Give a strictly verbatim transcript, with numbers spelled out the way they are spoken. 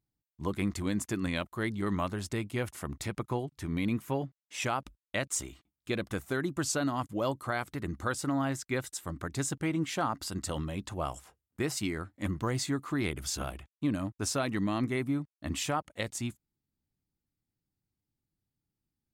Looking to instantly upgrade your Mother's Day gift from typical to meaningful? Shop Etsy. Get up to thirty percent off well-crafted and personalized gifts from participating shops until May twelfth. This year, embrace your creative side. You know, the side your mom gave you. And shop Etsy.